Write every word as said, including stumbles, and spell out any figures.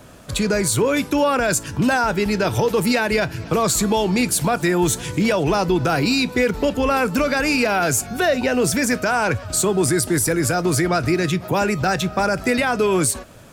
A partir das oito horas, na Avenida Rodoviária, próximo ao Mix Mateus e ao lado da Hiper Popular Drogarias. Venha nos visitar. Somos especializados em madeira de qualidade para telhados.